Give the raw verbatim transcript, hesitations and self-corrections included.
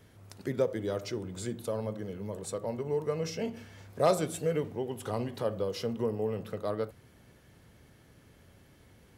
პირდაპირ არჩეული გზით წარმომადგენელი უმაღლეს საკანონმდებლო ორგანოში, რაზეც მე როგორც განვითარდა შემდგომი მოვლენებთან კარგად